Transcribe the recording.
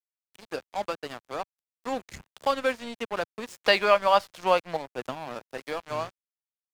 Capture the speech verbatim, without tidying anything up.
guide en bataille empereur. Donc, trois nouvelles unités pour la Prusse. Tiger et Murat sont toujours avec moi en fait. Hein. Tiger, Murat.